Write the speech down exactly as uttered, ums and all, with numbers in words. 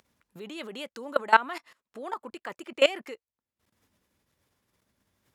விடிய விடிய தூங்க விடாம பூனைக்குட்டி கத்திக்கிட்டே இருக்கு.